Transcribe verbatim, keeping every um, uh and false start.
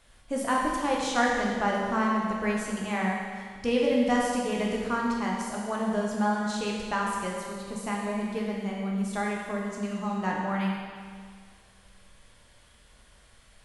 His appetite sharpened by the climb of the bracing air, David investigated the contents of one of those melon-shaped baskets which Cassandra had given him when he started for his new home that morning.